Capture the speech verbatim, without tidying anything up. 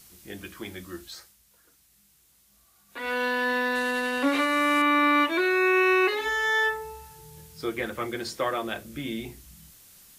in between the groups. So again, if I'm going to start on that B,